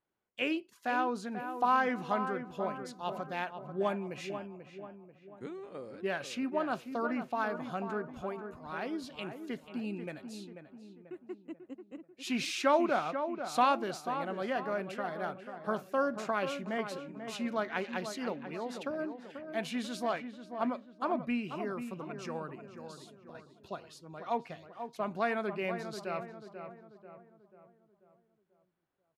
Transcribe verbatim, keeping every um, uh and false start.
eight thousand five hundred points off of that one machine. Good. Yeah, she won a thirty-five hundred point prize in fifteen minutes. She showed up, saw this thing, and I'm like, yeah, go ahead and try it out. Her third try, she makes it. She's like, I, I see the wheels turn, and she's just like, I'm a, I'm gonna be here for the majority of this like place. And I'm like, okay. So I'm playing other games and stuff.